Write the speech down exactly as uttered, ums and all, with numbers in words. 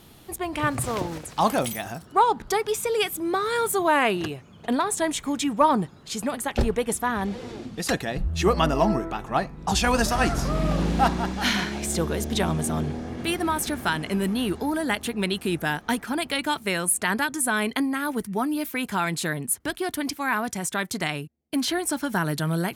It's been cancelled. I'll go and get her. Rob, don't be silly, it's miles away. And last time she called you Ron. She's not exactly your biggest fan. It's okay. She won't mind the long route back, right? I'll show her the sights. He's still got his pyjamas on. Be the master of fun in the new all-electric Mini Cooper. Iconic go-kart feels, standout design, and now with one-year free car insurance. Book your twenty-four hour test drive today. Insurance offer valid on electric